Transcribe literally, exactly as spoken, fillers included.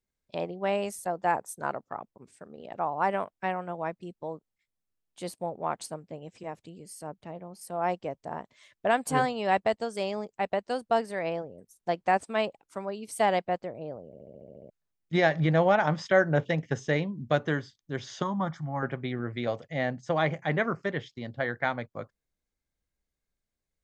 anyways, so that's not a problem for me at all. I don't I don't know why people just won't watch something if you have to use subtitles. So I get that. But I'm telling yeah. you, I bet those alien I bet those bugs are aliens. Like that's my from what you've said, I bet they're aliens. Yeah, you know what? I'm starting to think the same, but there's there's so much more to be revealed. And so I I never finished the entire comic book.